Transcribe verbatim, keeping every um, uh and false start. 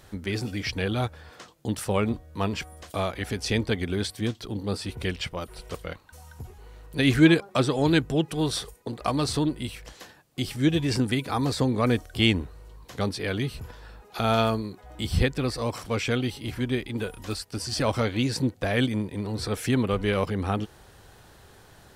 wesentlich schneller und vor allem man äh, effizienter gelöst wird und man sich Geld spart dabei. Ich würde, also ohne Botrus und Amazon, ich, ich würde diesen Weg Amazon gar nicht gehen, ganz ehrlich. Ähm, ich hätte das auch wahrscheinlich, ich würde in der, das, das ist ja auch ein Riesenteil in, in unserer Firma, da wir auch im Handel